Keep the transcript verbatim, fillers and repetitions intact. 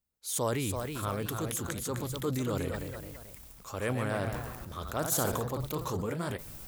Sorry, हांवें तुका चुकीचो पत्तो दिलो रे. खरें म्हळ्यार म्हाकाच सारको पत्तो खबर ना रे.